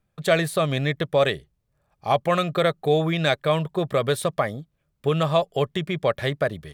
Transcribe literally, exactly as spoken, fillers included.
ଅଣଚାଳିଶ ମିନିଟ୍ ପରେ ଆପଣଙ୍କର କୋୱିନ୍ ଆକାଉଣ୍ଟକୁ ପ୍ରବେଶ ପାଇଁ ପୁନଃ ଓଟିପି ପଠାଇପାରିବେ ।